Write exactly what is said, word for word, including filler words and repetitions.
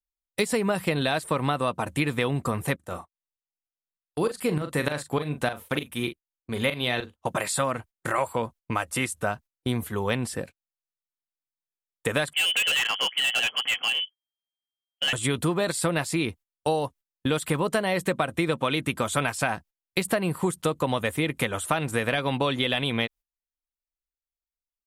Esa imagen la has formado a partir de un concepto. ¿O es que no te das cuenta, friki, millennial, opresor, rojo, machista, influencer? ¿Te das cuenta? Los youtubers son así, o los que votan a este partido político son asá. Es tan injusto como decir que los fans de Dragon Ball y el anime